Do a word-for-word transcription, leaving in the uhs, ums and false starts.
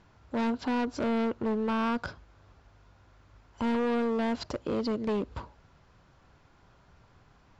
Grandfather remarked, "I will left it limp."